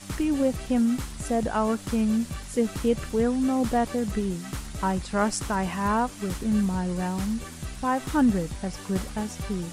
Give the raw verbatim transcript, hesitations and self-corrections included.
"Be with him," said our King, "if it will no better be. I trust I have within my realm five hundred as good as he."